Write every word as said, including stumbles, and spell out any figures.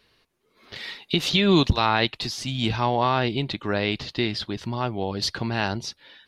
If you'd like to see how I integrate this with my voice commands,